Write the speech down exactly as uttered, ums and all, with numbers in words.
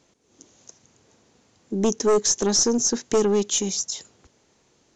битва экстрасенсов первая часть